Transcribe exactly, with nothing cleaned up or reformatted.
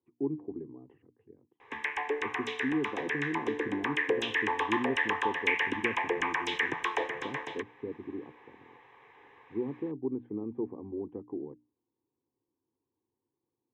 unproblematisch erklärt. Es bestehe weiterhin ein Finanzbedarf des Bundes nach der deutschen Wiedervereinigung und das rechtfertige die Absage. So hat der Bundesfinanzhof am Montag geurteilt.